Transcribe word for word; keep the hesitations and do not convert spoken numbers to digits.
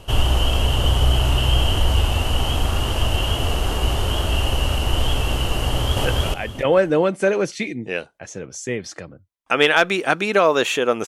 I, no one, no one said it was cheating. Yeah, I said it was saves coming. I mean, I beat I beat all this shit on the